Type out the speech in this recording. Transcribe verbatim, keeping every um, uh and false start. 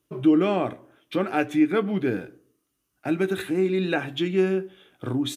دلار، چون عتیقه بوده. البته خیلی لهجه روسی